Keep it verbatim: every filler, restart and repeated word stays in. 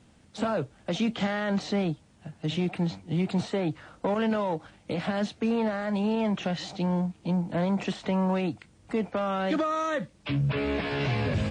So, as you can see, as you can you can see, all in all, it has been an interesting, in, an interesting week. Goodbye. Goodbye.